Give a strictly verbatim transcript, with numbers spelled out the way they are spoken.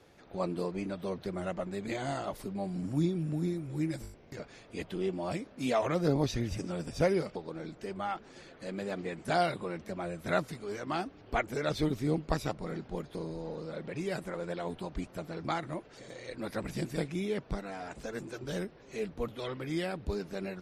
Cuando vino todo el tema de la pandemia, fuimos muy, muy, muy necesarios y estuvimos ahí. Y ahora debemos seguir siendo necesarios. Con el tema medioambiental, con el tema de tráfico y demás, parte de la solución pasa por el puerto de Almería, a través de las autopistas del mar, ¿no? Eh, nuestra presencia aquí es para hacer entender que el puerto de Almería puede tener